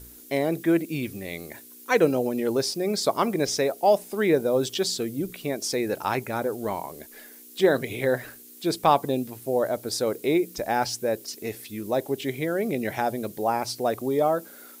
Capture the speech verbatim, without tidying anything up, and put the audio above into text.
and good evening. I don't know when you're listening, so I'm going to say all three of those just so you can't say that I got it wrong. Jeremy here, just popping in before episode eight to ask that if you like what you're hearing and you're having a blast like we are,